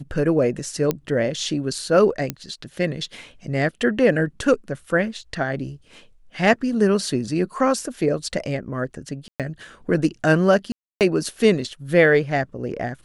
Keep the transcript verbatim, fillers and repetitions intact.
put away the silk dress she was so anxious to finish, and after dinner took the fresh, tidy, happy little Susie across the fields to Aunt Martha's again, where the unlucky day was finished very happily after.